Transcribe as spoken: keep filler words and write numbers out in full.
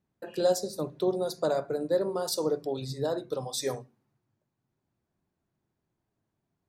Clases nocturnas para aprender más sobre publicidad y promoción.